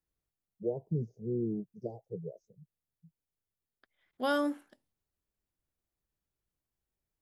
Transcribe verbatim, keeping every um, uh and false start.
Walk me through that progression. Well,